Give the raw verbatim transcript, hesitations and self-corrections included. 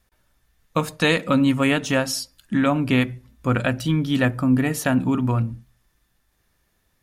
Ofte oni vojaĝas longe por atingi la kongresan urbon.